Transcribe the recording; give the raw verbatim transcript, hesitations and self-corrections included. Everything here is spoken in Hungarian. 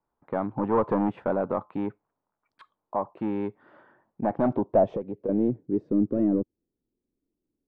hogy volt olyan ügyfeled, aki, akinek nem tudtál segíteni, viszont ajánlott